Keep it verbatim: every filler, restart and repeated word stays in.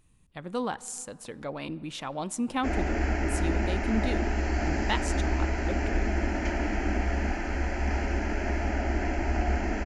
"Nevertheless," said Sir Gawain, "we shall once encounter them, and see what they can do, and the best shall have the victory."